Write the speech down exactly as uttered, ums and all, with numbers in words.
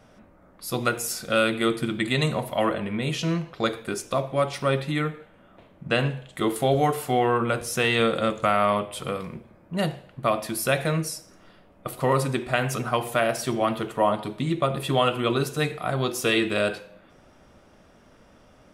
So let's uh, go to the beginning of our animation, click the stopwatch right here, then go forward for, let's say, uh, about um, yeah, about two seconds. Of course, it depends on how fast you want your drawing to be, but if you want it realistic, I would say that